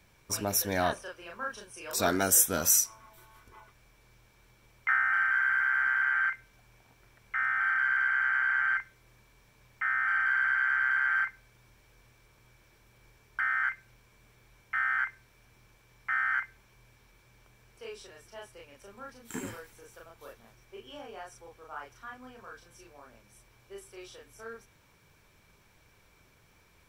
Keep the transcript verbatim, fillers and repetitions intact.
This messed me up. So I missed this. Station is testing its emergency alert system equipment. The E A S will provide timely emergency warnings. This station serves